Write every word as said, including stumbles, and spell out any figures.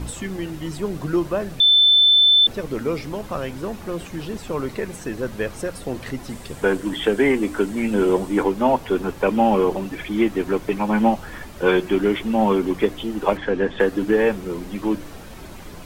assume une vision globale en matière de logement, par exemple, un sujet sur lequel ses adversaires sont critiques. Ben, vous le savez, les communes environnantes, notamment euh, Ronde-du-Fliers, développent énormément euh, de logements euh, locatifs grâce à la C A deux B M au niveau